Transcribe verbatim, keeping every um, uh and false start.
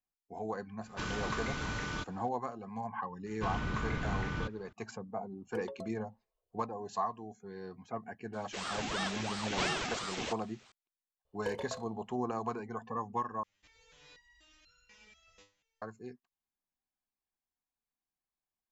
وهو ابن ناس اغنياء وكده، فان هو بقى لمهم حواليه وعمل فرقه، والفرقه دي بقت تكسب بقى الفرق الكبيره، وبداوا يصعدوا في مسابقه كده عشان هياخدوا مليون جنيه لو كسبوا البطوله دي، وكسبوا البطوله وبدا يجي له احتراف بره عارف ايه.